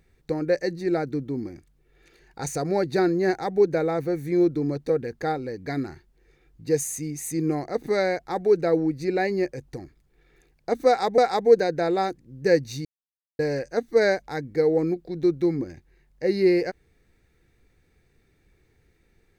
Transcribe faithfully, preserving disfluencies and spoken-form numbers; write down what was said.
tɔ̃ ɖe edzi la dodome. Asamoah Gyan nye abodala veviwo dometɔ ɖeka le Ghana. Dzesi si nɔ eƒe abodawu dzi lae nye etɔ̃. Eƒe abodada la de dzi le eƒe agewɔnukudodo me eye